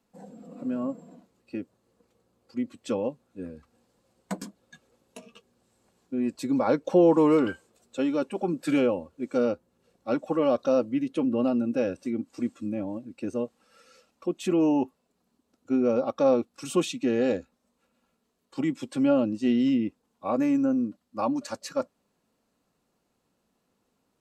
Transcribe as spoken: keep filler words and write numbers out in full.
하면 이렇게 불이 붙죠. 예. 지금 알코올을 저희가 조금 드려요. 그러니까 알코올을 아까 미리 좀 넣어놨는데 지금 불이 붙네요. 이렇게 해서 토치로 그 아까 불쏘시개에 불이 붙으면 이제 이 안에 있는 나무 자체가